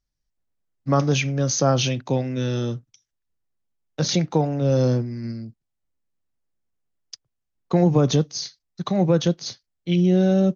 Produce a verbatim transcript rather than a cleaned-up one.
mandas-me mensagem com, eh, assim com, eh, com o budget, com o budget e, eh,